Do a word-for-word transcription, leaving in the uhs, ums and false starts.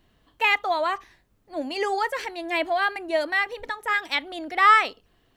แก้ตัวว่าหนูไม่รู้ว่าจะทำยังไงเพราะว่ามันเยอะมากพี่ไม่ต้องจ้างแอดมินก็ได้